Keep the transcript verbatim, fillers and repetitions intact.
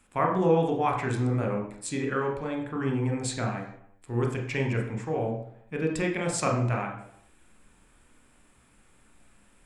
Far below, the watchers in the meadow could see the aeroplane careening in the sky, for with the change of control, it had taken a sudden dive.